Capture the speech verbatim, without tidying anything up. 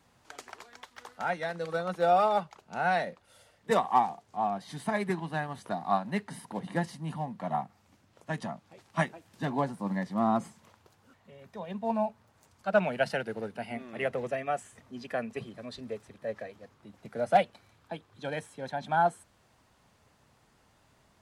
はい、やんでございますよ。はい。では、あ、あ、主催でございました。あ、ネクスコ東日本から、大ちゃん。はい。はい。はい、じゃあ、ご挨拶お願いします。えー、今日遠方の方もいらっしゃるということで、大変ありがとうございます。にじかんぜひ楽しんで釣り大会やっていってください。はい、以上です。よろしくお願いします。